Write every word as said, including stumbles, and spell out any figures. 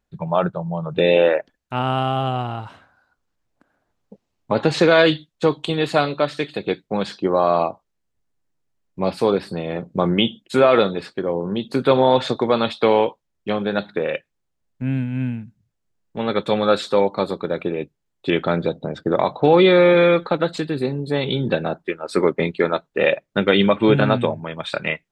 とかもあると思うので、あ私が直近で参加してきた結婚式は、まあそうですね。まあみっつあるんですけど、みっつとも職場の人呼んでなくて、ー、うんうん。もうなんか友達と家族だけでっていう感じだったんですけど、あ、こういう形で全然いいんだなっていうのはすごい勉強になって、なんか今風だなとはうん。思いましたね。